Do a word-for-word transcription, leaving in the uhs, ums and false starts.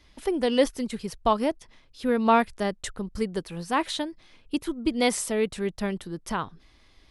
Stuffing the list into his pocket, he remarked that to complete the transaction, it would be necessary to return to the town.